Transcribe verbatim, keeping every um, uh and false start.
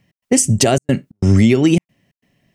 This doesn't really